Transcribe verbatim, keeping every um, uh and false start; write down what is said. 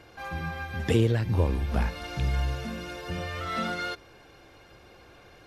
Béla Goluba.